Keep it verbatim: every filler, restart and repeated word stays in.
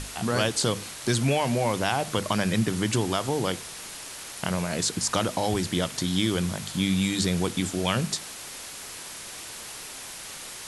right? right? So there's more and more of that, but on an individual level, like, I don't know, man, it's, it's got to always be up to you and like you using what you've learned